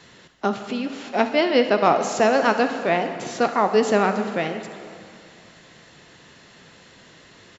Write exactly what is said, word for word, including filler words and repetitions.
A few, f- I've been with about seven other friends. So out of these seven other friends,